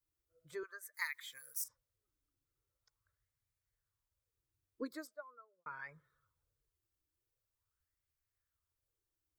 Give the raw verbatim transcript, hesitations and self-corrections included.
Judah's actions. We just don't know why.